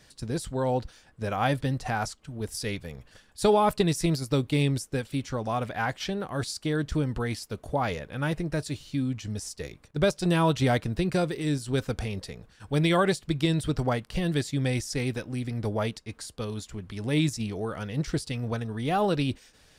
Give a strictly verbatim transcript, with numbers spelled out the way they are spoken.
to this world that I've been tasked with saving. So often it seems as though games that feature a lot of action are scared to embrace the quiet, and I think that's a huge mistake. The best analogy I can think of is with a painting. When the artist begins with a white canvas, you may say that leaving the white exposed would be lazy or uninteresting, when in reality,